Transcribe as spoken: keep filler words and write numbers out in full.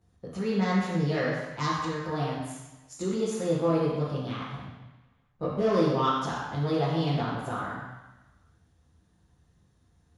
The three men from the earth, after a glance, studiously avoided looking at him. But Billy walked up and laid a hand on his arm.